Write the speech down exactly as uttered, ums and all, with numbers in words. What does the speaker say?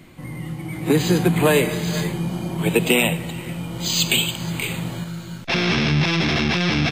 This is the place where the dead speak.